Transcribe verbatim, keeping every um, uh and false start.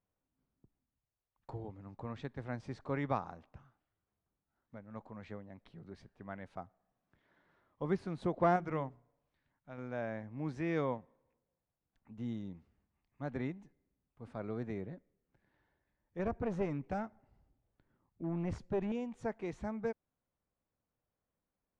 Come, non conoscete Francisco Ribalta? Beh, non lo conoscevo neanch'io due settimane fa. Ho visto un suo quadro al museo di Madrid, puoi farlo vedere, e rappresenta un'esperienza che San Bernardo